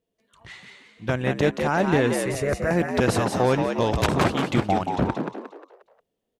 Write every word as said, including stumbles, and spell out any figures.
Dans les deux cas, le César perd de son rôle au profit du monde.